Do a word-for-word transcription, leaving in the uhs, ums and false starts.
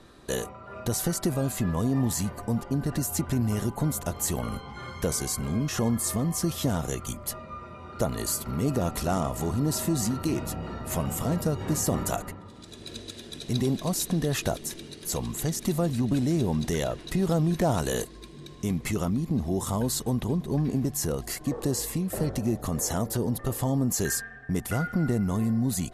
Äh, das Festival für neue Musik und interdisziplinäre Kunstaktionen, das es nun schon zwanzig Jahre gibt. Dann ist mega klar, wohin es für Sie geht. Von Freitag bis Sonntag. In den Osten der Stadt, zum Festivaljubiläum der Pyramidale. Im Pyramidenhochhaus und rundum im Bezirk gibt es vielfältige Konzerte und Performances mit Werken der neuen Musik.